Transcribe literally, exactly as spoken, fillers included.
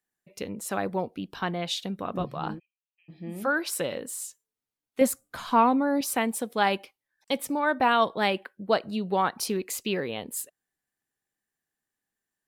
and so I won't be punished and blah, blah, mm-hmm. blah. Mm-hmm. Versus this calmer sense of like, it's more about like what you want to experience.